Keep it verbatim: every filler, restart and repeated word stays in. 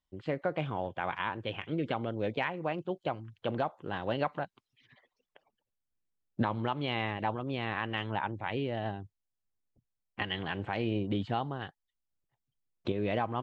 sẽ có cái hồ Tà Bạ, anh chạy hẳn vô trong lên quẹo trái quán tuốt trong trong góc là quán gốc đó. Đông lắm nha, đông lắm nha, anh ăn là anh phải uh, anh ăn là anh phải đi sớm á, chiều vậy đông lắm.